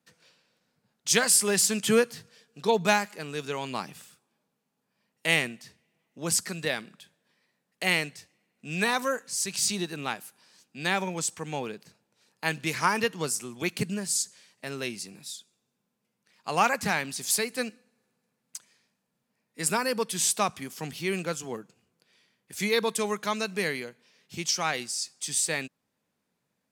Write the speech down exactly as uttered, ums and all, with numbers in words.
just listen to it, go back and live their own life, and was condemned and never succeeded in life, never was promoted, and behind it was wickedness and laziness. A lot of times, if Satan is not able to stop you from hearing God's word, if you're able to overcome that barrier, he tries to send